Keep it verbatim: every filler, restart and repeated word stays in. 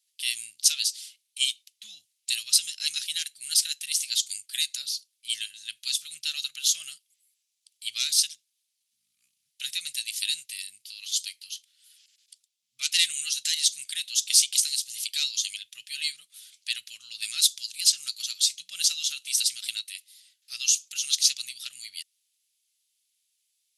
que, ¿sabes? Y tú te lo vas a imaginar con unas características concretas y le, le puedes preguntar a otra persona y va a ser prácticamente diferente en todos los aspectos. Va a tener unos detalles concretos que sí que están especificados en el propio libro, pero por lo demás podría ser una cosa... Si tú pones a dos artistas, imagínate, a dos personas que sepan dibujar muy bien,